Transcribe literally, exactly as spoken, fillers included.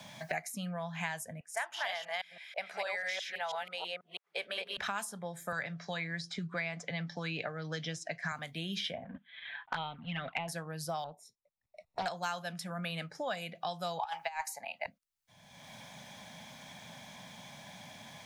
vaccine role has an exemption, employers, you know, may, it may be possible for employers to grant an employee a religious accommodation, um, you know, as a result, allow them to remain employed, although unvaccinated.